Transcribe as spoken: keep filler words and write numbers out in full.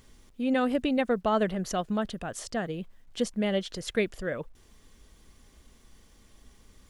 You know, Hippie never bothered himself much about study, just managed to scrape through.